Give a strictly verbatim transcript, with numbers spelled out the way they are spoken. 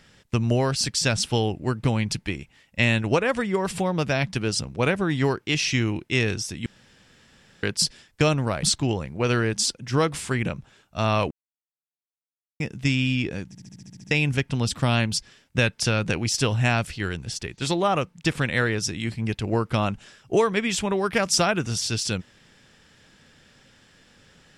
the more successful we're going to be. And whatever your form of activism, whatever your issue is, that you, whether it's gun rights, schooling, whether it's drug freedom, uh, the uh, sane victimless crimes that uh, that we still have here in the state. There's a lot of different areas that you can get to work on, or maybe you just want to work outside of the system.